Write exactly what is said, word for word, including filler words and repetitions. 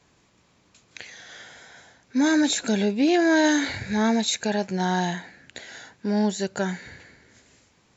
мамочка любимая мамочка родная музыка